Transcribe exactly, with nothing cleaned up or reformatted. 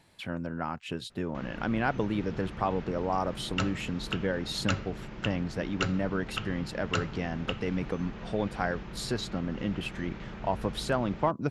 turn. They're not just doing it. I mean, I believe that there's probably a lot of solutions to very simple things that you would never experience ever again, but they make a whole entire system and industry off of selling farm. The